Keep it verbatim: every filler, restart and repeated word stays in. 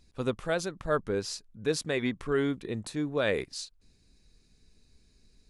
For the present purpose, this may be proved in two ways.